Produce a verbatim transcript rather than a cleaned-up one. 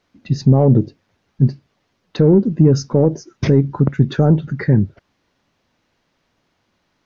dismounted, and told the escorts they could return to the camp.